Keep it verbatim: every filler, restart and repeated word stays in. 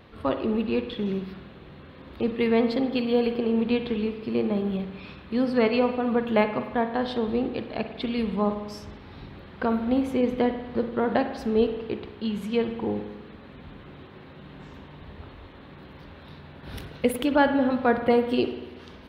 For immediate relief, ये prevention के लिए है लेकिन इमीडिएट रिलीफ के लिए नहीं है। Use very often but lack of data showing it actually works. Company says that the products make it easier गो। इसके बाद में हम पढ़ते हैं कि